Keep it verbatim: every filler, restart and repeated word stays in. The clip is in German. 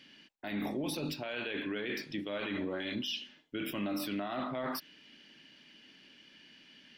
Ein großer Teil der Great Dividing Range wird von Nationalparks